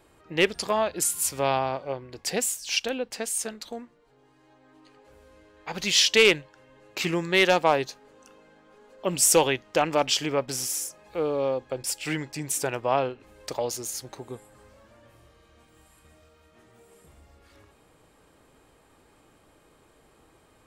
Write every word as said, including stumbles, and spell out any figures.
Nebedra ist zwar ähm, eine Teststelle, Testzentrum, aber die stehen kilometerweit. Und sorry, dann warte ich lieber, bis es äh, beim Streamingdienst deiner Wahl draußen ist zum Gucken.